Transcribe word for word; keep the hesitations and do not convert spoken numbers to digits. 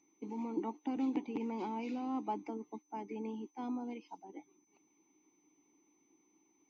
ތިބުމުން ޑޮކްޓަރުންގެ ޓީމެއް އާއިލާއާ ބައްދަލުކޮށްފައި ދިނީ ހިތާމަވެރި ޚަބަރެއް